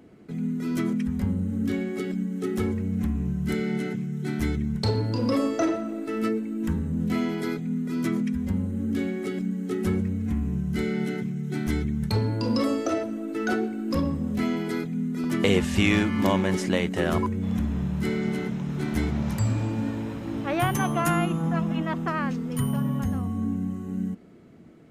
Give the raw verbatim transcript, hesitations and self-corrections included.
A few moments later. Ayan na guys, ang inasal.